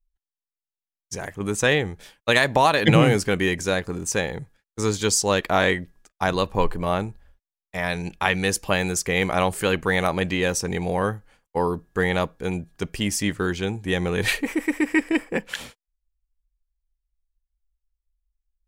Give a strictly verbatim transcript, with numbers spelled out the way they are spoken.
exactly the same. Like, I bought it knowing it was going to be exactly the same. Because it's just like, I I love Pokemon, and I miss playing this game. I don't feel like bringing out my D S anymore, or bringing up in the P C version, the emulator.